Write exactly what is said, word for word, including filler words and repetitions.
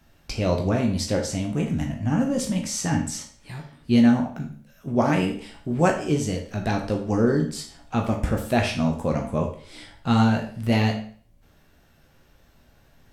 tailed away and you start saying, wait a minute, none of this makes sense. Yep. You know, why, what is it about the words of a professional, quote unquote, uh, that